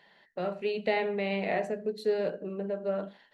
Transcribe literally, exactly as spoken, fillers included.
free time में ऐसा कुछ, अ, मतलब